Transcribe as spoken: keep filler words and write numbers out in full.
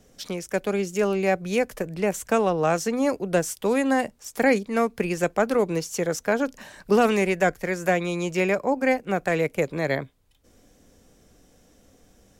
из которой сделали объект для скалолазания, удостоена строительного приза. Подробности расскажет главный редактор издания «Неделя Огре» Наталья Кетнере.